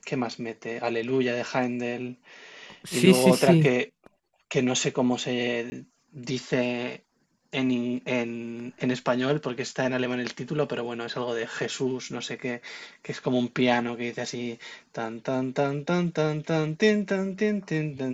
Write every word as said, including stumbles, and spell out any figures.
¿qué más mete? Aleluya de Händel. Y sí, luego sí, otra sí. que, que no sé cómo se dice en, en, en español, porque está en alemán el título, pero bueno, es algo de Jesús, no sé qué, que es como un piano que dice así, tan, tan, tan, tan, tan, tan, tin, tan, tin, tin, tan,